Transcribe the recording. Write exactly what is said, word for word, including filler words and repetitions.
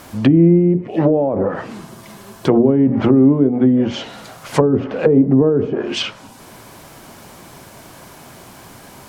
deep water to wade through in these first eight verses.